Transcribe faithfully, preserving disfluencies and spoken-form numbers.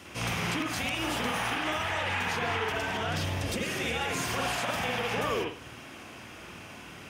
Two teams who do not like each other that much take the ice with something to prove.